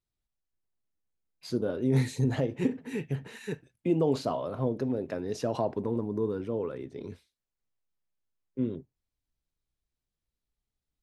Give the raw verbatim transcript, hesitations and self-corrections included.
是的，因为现在运动少了，然后根本感觉消化不动那么多的肉了，已经。嗯